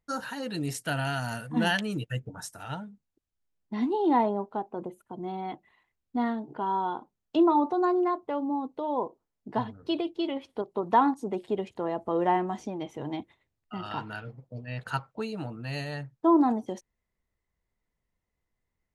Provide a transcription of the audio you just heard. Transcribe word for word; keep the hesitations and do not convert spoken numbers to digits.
入るにしたら、はい。何に入ってました？何が良かったですかね。なんか、今大人になって思うと、楽器うん。できる人とダンスできる人はやっぱ羨ましいんですよね。なんああ、か、なるほどね。かっこいいもんね。そうなんですよ。